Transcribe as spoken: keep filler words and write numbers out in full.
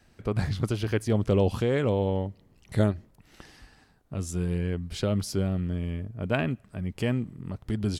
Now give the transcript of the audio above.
אתה יודע, יש מצב שחצי יום אתה לא אוכל, או... כן. אז בשלב מסוים, עדיין, אני כן מקפיד בזה